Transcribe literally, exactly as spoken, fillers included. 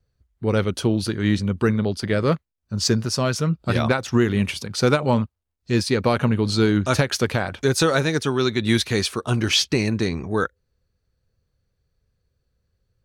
whatever tools that you're using to bring them all together and synthesize them. I yeah. think that's really interesting. So that one is, yeah, by a company called Zoo, uh, Textr C A D. It's a, I think it's a really good use case for understanding where